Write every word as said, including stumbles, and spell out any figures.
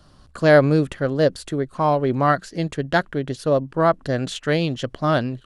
Clara moved her lips to recall remarks introductory to so abrupt and strange a plunge.